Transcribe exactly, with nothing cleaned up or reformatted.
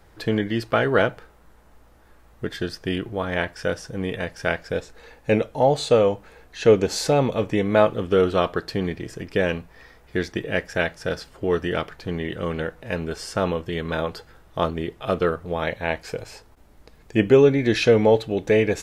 opportunities by rep, which is the y-axis and the x-axis, and also show the sum of the amount of those opportunities. Again, here's the x-axis for the opportunity owner and the sum of the amount on the other y-axis. The ability to show multiple data